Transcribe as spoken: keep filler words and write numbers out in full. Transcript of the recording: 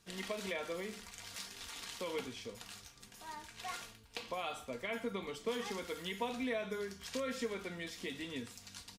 Не подглядывай. Что вытащил? Паста. Паста. Как ты думаешь, что еще в этом? Не подглядывай. Что еще в этом мешке, Денис?